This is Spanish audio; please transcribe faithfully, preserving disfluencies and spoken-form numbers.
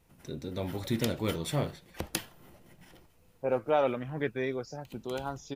T- t- Tampoco estoy tan de acuerdo, ¿sabes? Pero claro, lo mismo que te digo, esas actitudes han sido